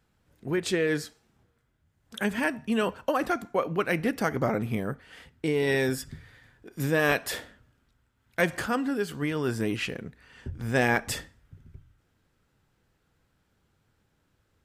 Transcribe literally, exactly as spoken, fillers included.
which is I've had, you know, oh, I talked, what, what I did talk about in here is that I've come to this realization that